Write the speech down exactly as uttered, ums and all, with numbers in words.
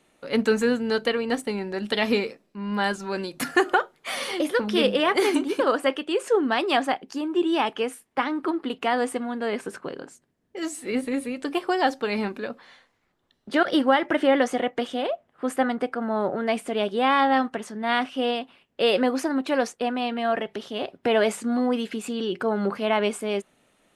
Entonces no terminas teniendo el traje más bonito. Es lo que he aprendido, o sea, que tiene su maña, o sea, ¿quién diría que es tan complicado ese mundo de estos juegos? Sí, sí, sí. ¿Tú qué juegas, por ejemplo? Yo igual prefiero los R P G, justamente como una historia guiada, un personaje. Eh, me gustan mucho los MMORPG, pero es muy difícil como mujer a veces